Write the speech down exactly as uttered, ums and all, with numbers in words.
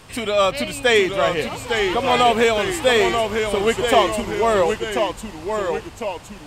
to the uh, to the stage to the, right here. To the stage Come right on over here on the stage, so we can talk to the world. We can talk to the world. We can talk to the